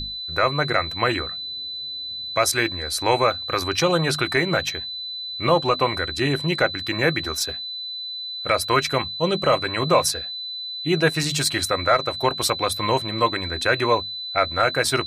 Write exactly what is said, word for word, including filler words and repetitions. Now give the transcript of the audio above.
Давно грант, майор». Последнее слово прозвучало несколько иначе, но Платон Гордеев ни капельки не обиделся. Росточком он и правда не удался, и до физических стандартов корпуса пластунов немного не дотягивал, однако сюрприз